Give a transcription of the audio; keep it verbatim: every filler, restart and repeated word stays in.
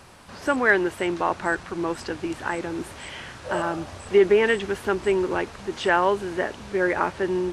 somewhere in the same ballpark for most of these items. Um, the advantage with something like the gels is that very often